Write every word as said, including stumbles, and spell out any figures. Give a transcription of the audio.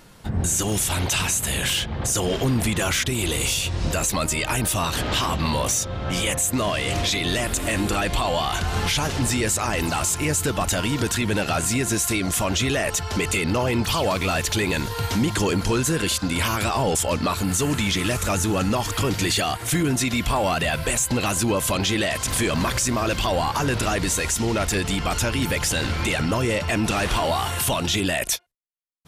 So fantastisch, so unwiderstehlich, dass man sie einfach haben muss. Jetzt neu, Gillette M drei Power. Schalten Sie es ein, das erste batteriebetriebene Rasiersystem von Gillette mit den neuen Powerglide-Klingen. Mikroimpulse richten die Haare auf und machen so die Gillette-Rasur noch gründlicher. Fühlen Sie die Power der besten Rasur von Gillette. Für maximale Power alle drei bis sechs Monate die Batterie wechseln. Der neue M drei Power von Gillette.